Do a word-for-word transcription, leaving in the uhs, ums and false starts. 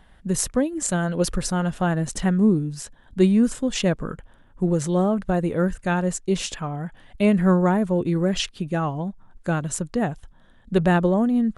The spring sun was personified as Tammuz, the youthful shepherd, who was loved by the earth goddess Ishtar and her rival Eresh-Kigal, goddess of death. The Babylonian